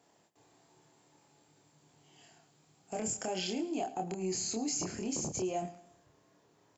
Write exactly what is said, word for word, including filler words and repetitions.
расскажи мне об иисусе христе